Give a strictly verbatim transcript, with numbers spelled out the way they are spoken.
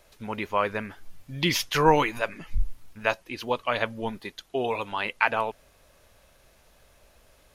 modify them, destroy them. That is what I have wanted all my adult